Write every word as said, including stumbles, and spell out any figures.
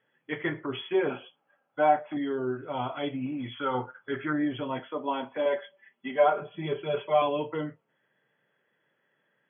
it can persist back to your uh, I D E. So if you're using like Sublime Text, you got the C S S file open,